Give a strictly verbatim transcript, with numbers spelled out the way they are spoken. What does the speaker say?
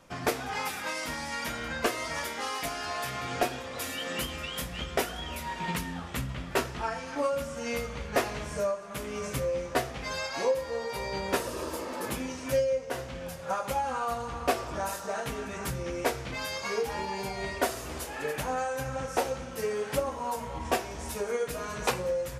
I was in nights of mistake, oh oh oh, mistake about that anonymity, oh oh. When all of a sudden they come, servants went,